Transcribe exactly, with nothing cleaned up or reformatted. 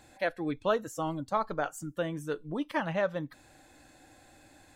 after we play the song and talk about some things that we kind of have in